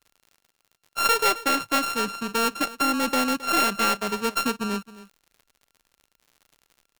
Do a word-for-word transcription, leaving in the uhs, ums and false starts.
اگر درخواست رسیده که آمدن چرا درباره چگونگی